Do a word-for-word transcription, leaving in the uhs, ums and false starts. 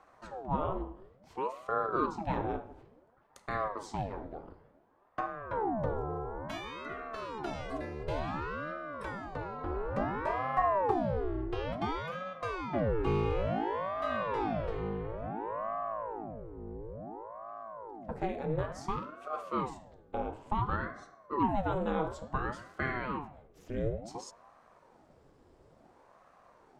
One prefers blue and the silver one. Okay, and that's it for the first of three days. We move on now to base five, three to